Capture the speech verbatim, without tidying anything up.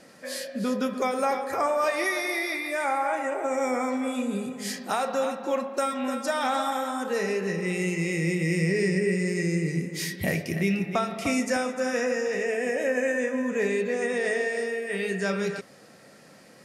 দুধ কলা খাওয়াইয়া আমি আদর করতাম যারে রে, একদিন পাখি যাবে উড়ে রে যাবে।